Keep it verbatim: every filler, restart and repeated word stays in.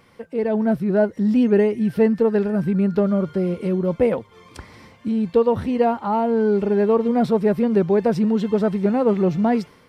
era una ciudad libre y centro del Renacimiento norte europeo. Y todo gira alrededor de una asociación de poetas y músicos aficionados, los